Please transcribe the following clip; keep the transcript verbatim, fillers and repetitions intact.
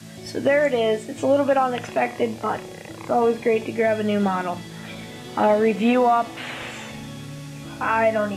So there it is. It's a little bit unexpected, but it's always great to grab a new model. Uh, review up, I don't even